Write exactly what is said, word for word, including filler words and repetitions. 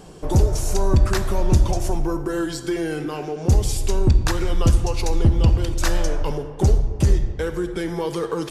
Go for a cream color coat from Burberry's Den. I'm a monster with a nice watch on name, not Ben ten. I'ma go get everything Mother Earth